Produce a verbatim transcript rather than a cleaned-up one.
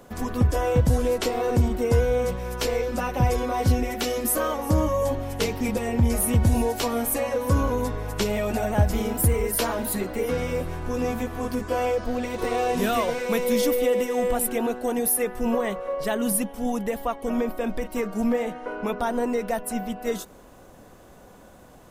Pour tout temps et pour l'éternité, j'ai une bagaille imaginer vivre sans vous. Écris belle musique pour m'offenser vous. Bien on dans la vie, c'est ça me souhaiter. Pour nous vivre pour tout temps et pour l'éternité. Yo, moi toujours fier de vous parce que moi connais c'est pour moi. Jalousie pour des fois qu'on même fait me péter gourmet. Moi pas dans négativité.